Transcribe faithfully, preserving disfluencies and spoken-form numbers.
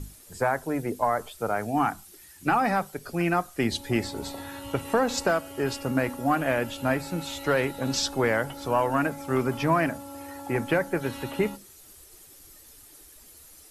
exactly the arch that I want. Now I have to clean up these pieces. The first step is to make one edge nice and straight and square, so I'll run it through the joiner. The objective is to keep